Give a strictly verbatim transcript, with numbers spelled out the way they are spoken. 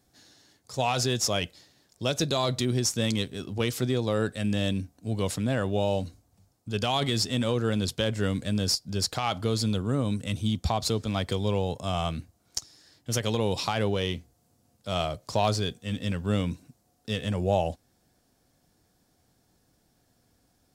closets, like let the dog do his thing, it, it, wait for the alert, and then we'll go from there. Well, the dog is in odor in this bedroom, and this, this cop goes in the room and he pops open like a little, um, it was like a little hideaway, uh, closet in, in a room in, in a wall.